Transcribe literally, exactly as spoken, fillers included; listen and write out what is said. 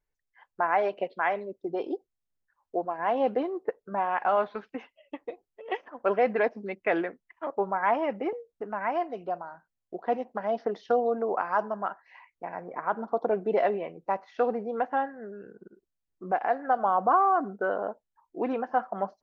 معايا كانت معايا من ابتدائي، ومعايا بنت مع اه شفتي ولغايه دلوقتي بنتكلم. ومعايا بنت معايا من الجامعه، وكانت معايا في الشغل، وقعدنا مع يعني قعدنا فتره كبيره قوي، يعني بتاعت الشغل دي مثلا بقالنا مع بعض قولي مثلا